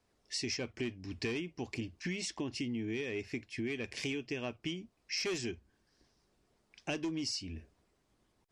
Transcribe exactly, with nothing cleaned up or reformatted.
ces chapelets de bouteilles pour qu'ils puissent continuer à effectuer la cryothérapie chez eux, à domicile.